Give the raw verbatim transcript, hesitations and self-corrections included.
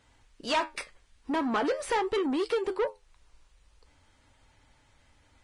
యక్, నా మలం శాంపిల్ మీకెందుకు?